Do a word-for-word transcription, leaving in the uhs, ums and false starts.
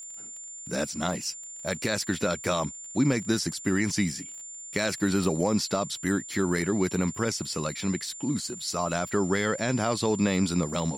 That's nice. At Caskers dot com, we make this experience easy. Caskers is a one-stop spirit curator with an impressive selection of exclusive, sought-after, rare, and household names in the realm of